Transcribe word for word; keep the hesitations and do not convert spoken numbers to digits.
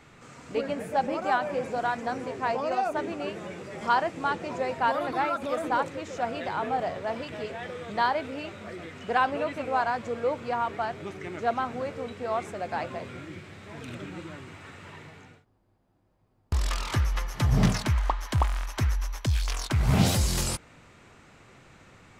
लेकिन सभी की आंखें इस दौरान नम दिखाई दी और सभी ने भारत मां के जयकारे लगाए। इसके साथ ही शहीद अमर रहे के नारे भी ग्रामीणों के द्वारा, जो लोग यहाँ पर जमा हुए थे, उनकी ओर से लगाए गए।